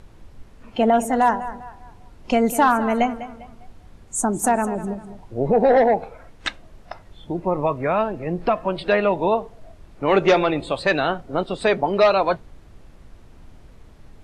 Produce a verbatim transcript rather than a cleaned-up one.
ಕೆಲವು ಸಲ ಕೆಲಸ ಆಮೇಲೆ ಸಂಸಾರ ಮೊದಲು. ಸೂಪರ್ ಭಾಗ್ಯ, ಎಂತ ಪಂಚ್ ಡೈಲಾಗು. ನೋಡಿದ್ಯಮ್ಮ ನಿನ್ ಸೊಸೆನಾ? ನನ್ ಸೊಸೆ ಬಂಗಾರ